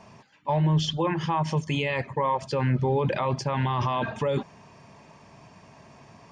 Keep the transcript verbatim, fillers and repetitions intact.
Almost one half of the aircraft on board Altamaha broke